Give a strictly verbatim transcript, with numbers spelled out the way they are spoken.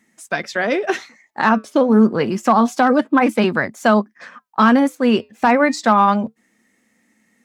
aspects, right? Absolutely. So I'll start with my favorite. So honestly, Thyroid Strong